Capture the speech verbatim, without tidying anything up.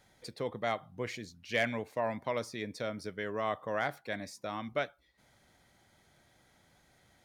to talk about Bush's general foreign policy in terms of Iraq or Afghanistan, but